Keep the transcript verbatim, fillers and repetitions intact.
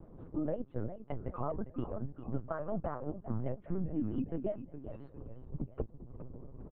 Later, at the Coliseum, the final battle for their true beauty begins.